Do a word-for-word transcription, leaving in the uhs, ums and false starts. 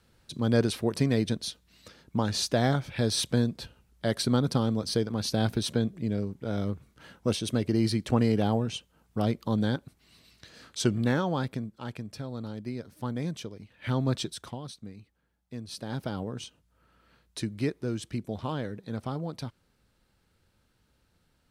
My net is fourteen agents. My staff has spent X amount of time. Let's say that my staff has spent, you know, uh, let's just make it easy, twenty-eight hours, right, on that. So now I can I can tell an idea financially how much it's cost me in staff hours to get those people hired. And if I want to